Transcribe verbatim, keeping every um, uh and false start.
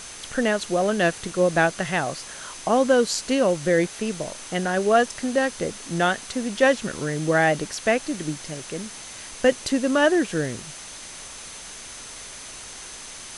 pronounced well enough to go about the house, although still very feeble, and I was conducted, not to the judgment room where I had expected to be taken, but to the mother's room.